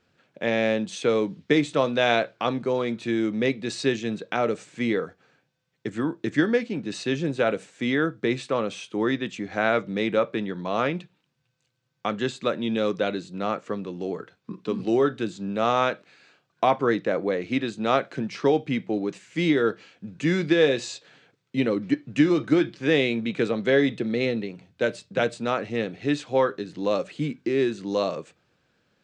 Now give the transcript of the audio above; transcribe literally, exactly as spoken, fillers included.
And so based on that, I'm going to make decisions out of fear. If you're if you're making decisions out of fear based on a story that you have made up in your mind, I'm just letting you know that is not from the Lord. The Lord does not operate that way. He does not control people with fear. Do this, you know, do, do a good thing because I'm very demanding. That's that's not him. His heart is love. He is love.